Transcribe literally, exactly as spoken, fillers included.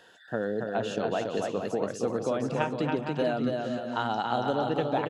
heard a show like this before, so we're going to have to give them uh, a little bit of background.